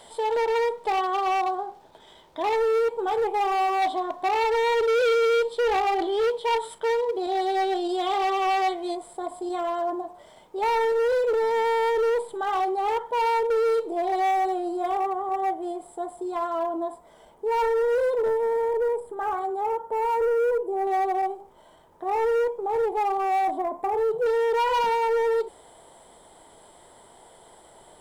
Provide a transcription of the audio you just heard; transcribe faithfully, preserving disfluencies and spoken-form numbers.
Celebra Căit mănveaja paralicio, licia scâmbeia, visasiana, ia mimelis mania pamideia, visasianas, ia mimelis mania pamideia, căit mănveaja paralicio,